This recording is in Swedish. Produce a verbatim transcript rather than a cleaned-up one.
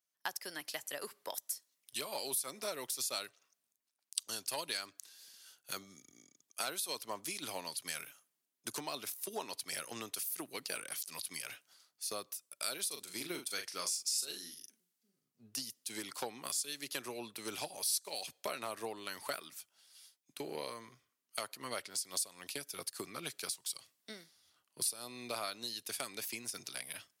att kunna klättra uppåt. Ja, och sen där också så här, ta det. Är det så att man vill ha något mer, du kommer aldrig få något mer om du inte frågar efter något mer. Så att är det så att du vill utvecklas, säg dit du vill komma, säg vilken roll du vill ha, skapa den här rollen själv. Då ökar man verkligen sina sannolikheter att kunna lyckas också. Mm. Och sen det här nio till fem, det finns inte längre.